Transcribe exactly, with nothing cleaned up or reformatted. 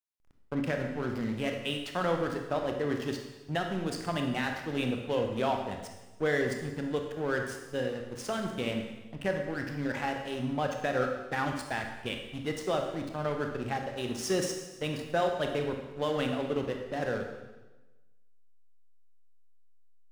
from Kevin Porter Junior He had eight turnovers. It felt like there was just nothing was coming naturally in the flow of the offense. Whereas you can look towards the, the Suns game, and Kevin Porter Junior had a much better bounce-back game. He did still have three turnovers, but he had the eight assists. Things felt like they were flowing a little bit better